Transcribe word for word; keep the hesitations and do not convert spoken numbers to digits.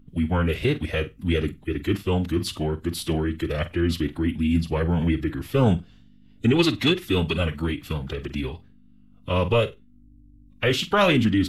we weren't a hit. We had we had a we had a good film, good score, good story, good actors. We had great leads. Why weren't we a bigger film? And it was a good film, but not a great film type of deal. Uh, but I should probably introduce